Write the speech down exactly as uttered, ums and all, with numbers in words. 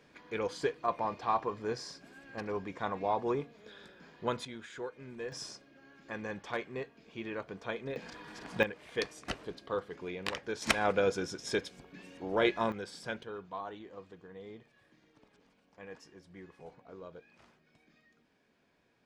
it'll sit up on top of this and it'll be kind of wobbly. Once you shorten this and then tighten it, heat it up and tighten it, then it fits, it fits perfectly. And what this now does is it sits right on the center body of the grenade, and it's, it's beautiful. I love it.